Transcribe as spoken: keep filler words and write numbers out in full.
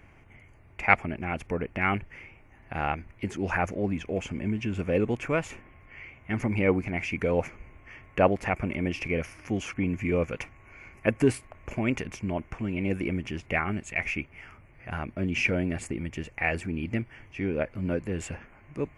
Tap on it now, it's brought it down. Um, it will have all these awesome images available to us. And from here we can actually go off, double tap on the image to get a full screen view of it. At this point it's not pulling any of the images down, it's actually um, only showing us the images as we need them. So you'll note there's a,